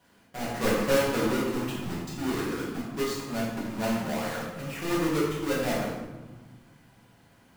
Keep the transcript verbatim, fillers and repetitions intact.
After I felt the way into the interior, he disconnected one wire and shorted it to another.